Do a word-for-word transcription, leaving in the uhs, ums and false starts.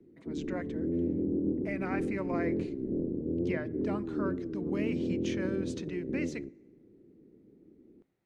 as a director. And I feel like, yeah, Dunkirk, the way he chose to do basic